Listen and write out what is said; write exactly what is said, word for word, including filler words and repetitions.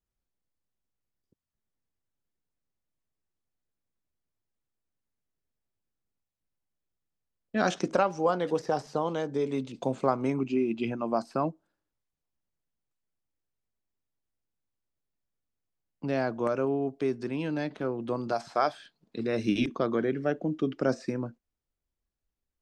Eu acho que travou a negociação, né, dele de- com o Flamengo de, de renovação. É, agora o Pedrinho, né, que é o dono da S A F, ele é rico, agora ele vai com tudo pra cima.